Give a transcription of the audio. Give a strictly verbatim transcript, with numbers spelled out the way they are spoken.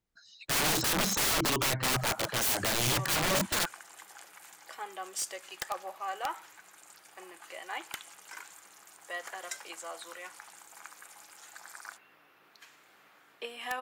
ከአንድ አምስት ደቂቃ በኋላ እንገናኝ በጠረጴዛ ዙሪያ ይሄ